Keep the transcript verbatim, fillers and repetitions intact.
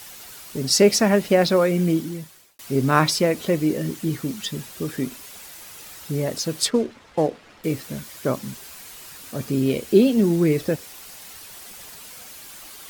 Den seksoghalvfjerds-årige Emilie ved Marshall-klaveret i Huset på Fyn. Det er altså to år efter dommen, og det er en uge efter